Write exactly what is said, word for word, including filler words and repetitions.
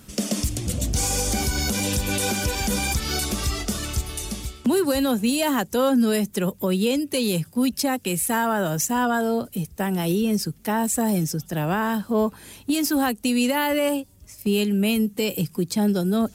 Muy buenos días a todos nuestros oyentes y escucha que sábado a sábado están ahí en sus casas, en sus trabajos y en sus actividades, fielmente escuchándonos